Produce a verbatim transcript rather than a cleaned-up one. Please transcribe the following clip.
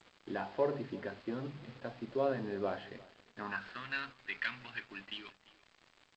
La fortificación está situada en el valle, en una zona de campos de cultivo.